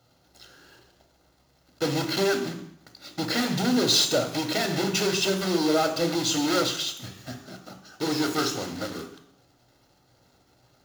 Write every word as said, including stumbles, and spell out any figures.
That we can't, we can't do this stuff. We can't do church differently without taking some risks. What was your first one, remember?